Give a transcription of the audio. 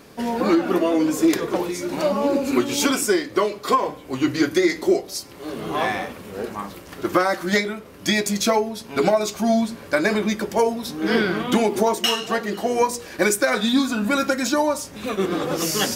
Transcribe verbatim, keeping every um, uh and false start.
You put him on his head, of course. But you should have said, don't come or you'll be a dead corpse. Divine creator, deity chose, demolished crews, dynamically composed, doing crossword, drinking chorus, and the style you using, you really think it's yours?